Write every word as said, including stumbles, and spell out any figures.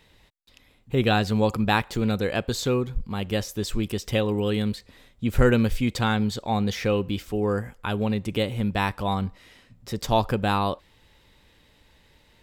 Hey guys, and welcome back to another episode. My guest this week is Taylor Williams. You've heard him a few times on the show before. I wanted to get him back on to talk about